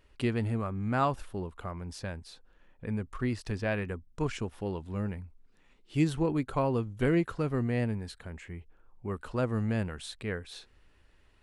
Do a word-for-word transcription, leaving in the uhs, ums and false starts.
given him a mouthful of common sense, and the priest has added a bushelful of learning. He is what we call a very clever man in this country, where clever men are scarce.